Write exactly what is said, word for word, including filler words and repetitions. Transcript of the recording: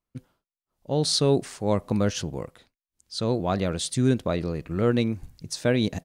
also for commercial work. So while you're a student, while you're learning, it's very